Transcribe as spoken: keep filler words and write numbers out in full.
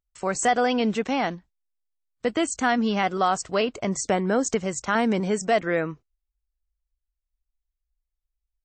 for settling in Japan. But this time he had lost weight and spent most of his time in his bedroom.